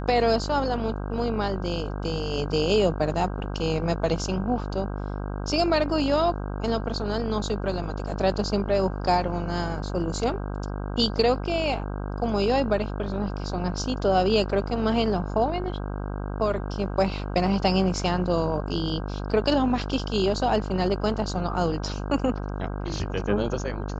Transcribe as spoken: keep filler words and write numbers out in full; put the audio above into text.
Pero eso habla muy, muy mal de, de, de ellos, ¿verdad? Porque me parece injusto. Sin embargo, yo en lo personal no soy problemática. Trato siempre de buscar una solución. Y creo que, como yo, hay varias personas que son así todavía. Creo que más en los jóvenes, porque pues apenas están iniciando. Y creo que los más quisquillosos al final de cuentas son los adultos. No, si te entiendo, entonces hay muchos